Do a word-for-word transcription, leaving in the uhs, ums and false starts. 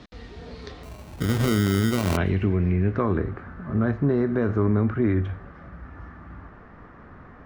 Mae hwn yn dda i rywun i Nadolig, ond wnaeth neb feddwl mewn pryd.